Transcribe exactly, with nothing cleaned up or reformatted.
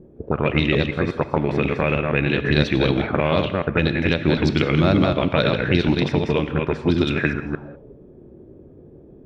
الرئيسي ألفاظ التخلص الفارق بين الائتلاف والإحرار بين الائتلاف وحزب العمال مع بقاء الأخير متصدرا في التصويت للحزب.